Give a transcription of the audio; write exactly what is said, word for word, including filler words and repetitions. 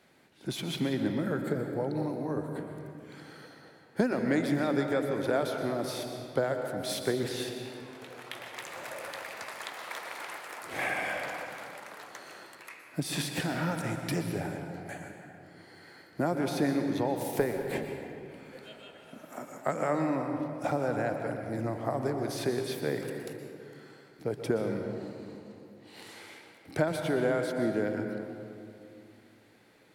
This was made in America. Why won't it work? Isn't it amazing how they got those astronauts back from space? That's just kind of how they did that, man. Now they're saying it was all fake. I, I don't know how that happened, you know, how they would say it's fake. But um, the pastor had asked me to